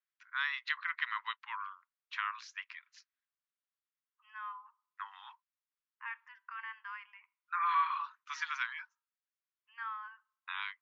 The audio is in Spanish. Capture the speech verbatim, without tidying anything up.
Ay, yo creo que me voy por Charles Dickens. No. ¿No? Arthur Conan Doyle. No, ¿tú sí lo sabías? No. Ah,